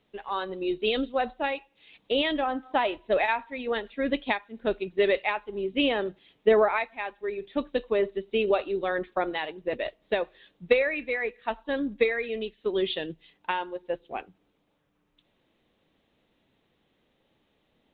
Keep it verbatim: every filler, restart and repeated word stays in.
on the museum's website and on site. So after you went through the Captain Cook exhibit at the museum, there were iPads where you took the quiz to see what you learned from that exhibit. So very, very custom, very unique solution um, with this one.